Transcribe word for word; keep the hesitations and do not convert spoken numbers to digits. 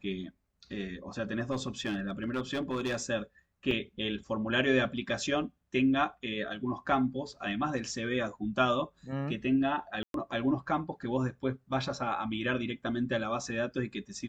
que, eh, o sea, tenés dos opciones. La primera opción podría ser que el formulario de aplicación tenga eh, algunos campos, además del C V adjuntado, mm. que tenga algunos, algunos campos que vos después vayas a, a migrar directamente a la base de datos y que te sirva